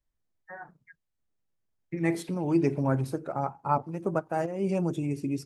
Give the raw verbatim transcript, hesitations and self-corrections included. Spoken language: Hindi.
नेक्स्ट मैं वही देखूंगा, जैसे आ, आपने तो बताया ही है मुझे ये सीरीज